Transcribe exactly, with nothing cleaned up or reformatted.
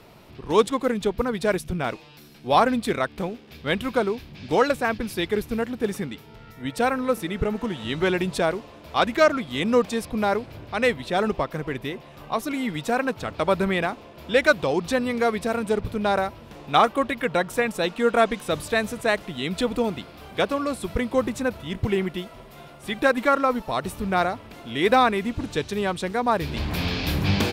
రోజుకొకరిని చొప్పున విచారిస్తున్నారు. వారి నుంచి రక్తం, వెంట్రుకలు, గోళ్ల శాంపిల్స్ సేకరిస్తున్నట్లు తెలిసింది. విచారణలో సినీ ప్రముఖులు ఏం వెల్లడించారు, అధికారులు ఏం నోట్ చేసుకున్నారు అనే విషయాలను పక్కన పెడితే అసలు ఈ విచారణ చట్టబద్ధమేనా లేక దౌర్జన్యంగా విచారణ జరుపుతున్నారా? Narcotic drugs and సైకియోట్రాపిక్ substances act ఏం చెబుతోంది? గతంలో సుప్రీంకోర్టు ఇచ్చిన తీర్పులేమిటి? సిట్ అధికారులు అవి పాటిస్తున్నారా లేదా అనేది ఇప్పుడు చర్చనీయాంశంగా మారింది.